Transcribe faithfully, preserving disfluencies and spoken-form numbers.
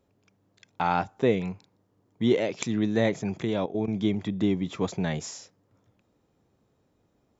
I think we actually relaxed and played our own game today, which was nice.